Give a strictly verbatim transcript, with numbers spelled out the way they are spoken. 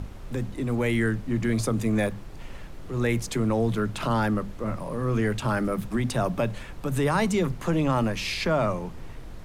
that in a way you're you're doing something that relates to an older time, or earlier time of retail. But but the idea of putting on a show